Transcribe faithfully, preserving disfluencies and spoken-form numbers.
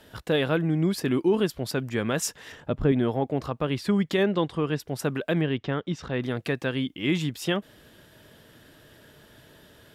Tahir al-Nounou, c'est le haut responsable du Hamas. Après une rencontre à Paris ce week-end entre responsables américains, israéliens, qataris et égyptiens,